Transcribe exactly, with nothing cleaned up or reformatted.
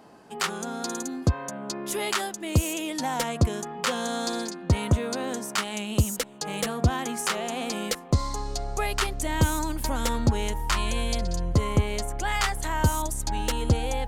Come, trigger me like a gun, dangerous game, ain't nobody safe. Breaking down from within this glass house we live